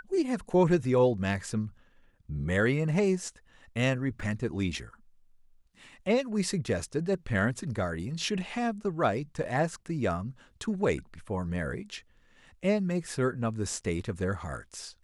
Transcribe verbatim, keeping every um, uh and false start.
We have quoted the old maxim, marry in haste and repent at leisure. And we suggested that parents and guardians should have the right to ask the young to wait before marriage and make certain of the state of their hearts.